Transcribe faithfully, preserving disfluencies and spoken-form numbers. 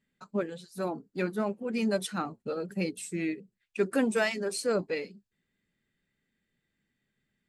或者是这种有这种固定的场合可以去，就更专业的设备。